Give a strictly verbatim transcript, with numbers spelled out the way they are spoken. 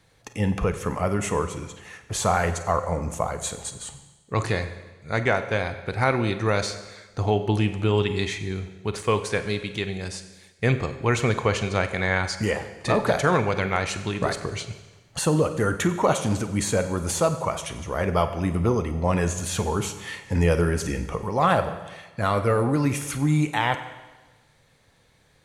input from other sources besides our own five senses. Okay, I got that. But how do we address the whole believability issue with folks that may be giving us input? What are some of the questions I can ask yeah. to okay. determine whether or not I should believe right. this person? So look, there are two questions that we said were the sub-questions, right, about believability. One is the source, and the other is the input reliable. Now, there are really three act